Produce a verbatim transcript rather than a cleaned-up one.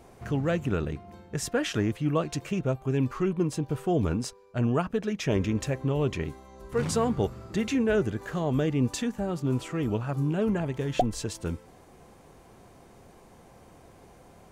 regularly, especially if you like to keep up with improvements in performance and rapidly changing technology. For example, did you know that a car made in two thousand three will have no navigation system